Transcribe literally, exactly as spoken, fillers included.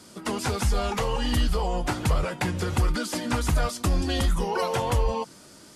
Cosas al oído para que te acuerdes si no estás conmigo.